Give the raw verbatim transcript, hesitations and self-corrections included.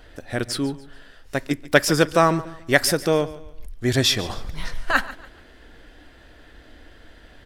herců, tak, i, tak se zeptám, jak se to vyřešilo.